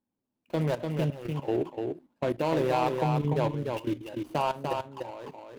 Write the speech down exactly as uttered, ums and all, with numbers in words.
今日今日天好好，維多利亞公園又填山山海。